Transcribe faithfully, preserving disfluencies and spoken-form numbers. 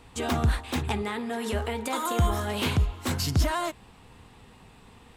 And I know you're a dirty boy.